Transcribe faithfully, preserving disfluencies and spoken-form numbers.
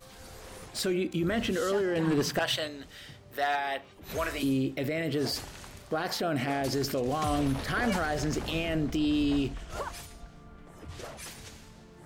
So you, you mentioned earlier in the discussion that one of the advantages Blackstone has is the long time horizons and the